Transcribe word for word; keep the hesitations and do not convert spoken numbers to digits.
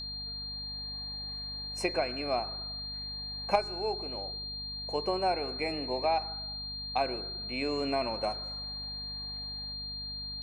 世界には数多くの異なる言語がある理由なのだ。